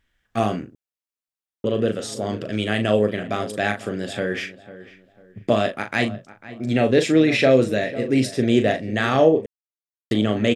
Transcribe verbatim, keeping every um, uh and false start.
Um, a little bit of a slump. I mean, I know we're going to bounce back from this, Hirsch, but I, I, you know, this really shows that, at least to me, that now, you know, make